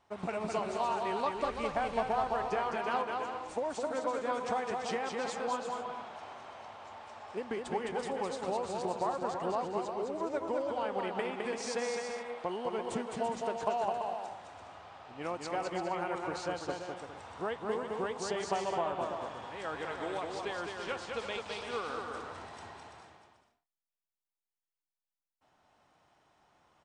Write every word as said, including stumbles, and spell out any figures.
But it was a lot. It looked like he had LaBarbera down and out. Forced him to go down, trying to jam this one in between. This one was close as LaBarbera's glove was over the goal line when he made this save, but a little bit too close to call. And you know, it's got to be one hundred percent. Great move, great save by LaBarbera. They are going to go upstairs just to make sure